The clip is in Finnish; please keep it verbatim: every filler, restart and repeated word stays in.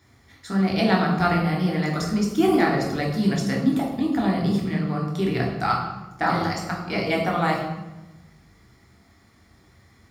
sellainen elämäntarina ja niin edelleen, koska niistä kirjailijoista tulee kiinnostaa, että mikä, minkälainen ihminen on voinut kirjoittaa tällaista. Ja, ja tavallaan